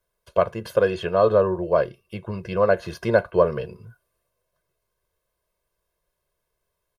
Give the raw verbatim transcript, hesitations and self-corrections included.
els partits tradicionals a l'Uruguai i continuen existint actualment.